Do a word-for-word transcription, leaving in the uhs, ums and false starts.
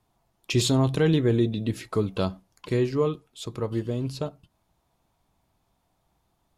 Ci sono tre livelli di difficoltà: Casual, Sopravvivenza